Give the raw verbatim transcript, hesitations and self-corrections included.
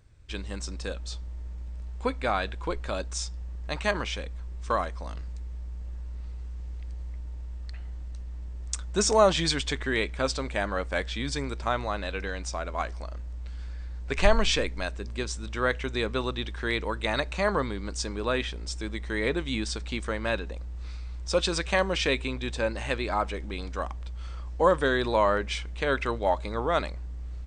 hints and tips. Quick guide to quick cuts and camera shake for iClone. This allows users to create custom camera effects using the timeline editor inside of iClone. The camera shake method gives the director the ability to create organic camera movement simulations through the creative use of keyframe editing, such as a camera shaking due to a heavy object being dropped, or a very large character walking or running.